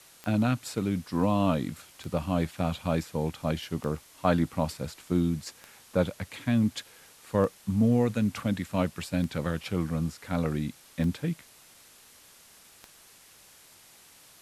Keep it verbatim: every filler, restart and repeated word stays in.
an absolute drive to the high-fat, high-salt, high-sugar, highly processed foods that account for more than twenty-five percent of our children's calorie intake.